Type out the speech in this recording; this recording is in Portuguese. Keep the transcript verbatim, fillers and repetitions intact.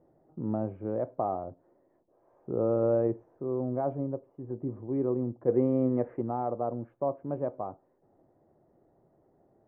Mas, é pá, isso, um gajo ainda precisa de evoluir ali um bocadinho, afinar, dar uns toques, mas é pá.